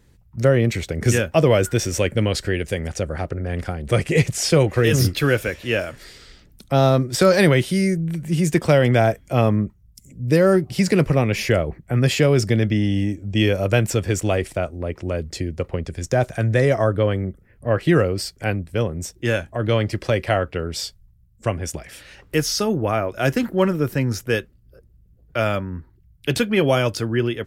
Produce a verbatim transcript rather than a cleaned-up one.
Very interesting, because yeah. otherwise this is like the most creative thing that's ever happened to mankind. Like, it's so crazy. It's terrific, yeah. Um, so anyway, he he's declaring that um, there he's going to put on a show, and the show is going to be the events of his life that like led to the point of his death, and they are going, our heroes and villains, yeah. are going to play characters from his life. It's so wild. I think one of the things that um, it took me a while to really